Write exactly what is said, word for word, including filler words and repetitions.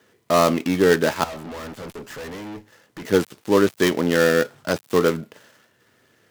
um, eager to have more intensive training because Florida State, when you're a sort of